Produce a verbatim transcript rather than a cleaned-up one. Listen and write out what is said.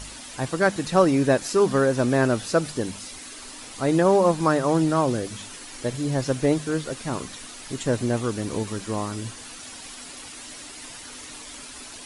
I forgot to tell you that Silver is a man of substance. I know of my own knowledge that he has a banker's account which has never been overdrawn.